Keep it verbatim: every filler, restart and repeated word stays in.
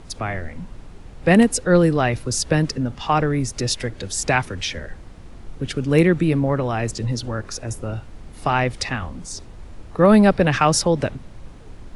inspiring. Bennett's early life was spent in the Potteries district of Staffordshire, which would later be immortalized in his works as the Five Towns. Growing up in a household that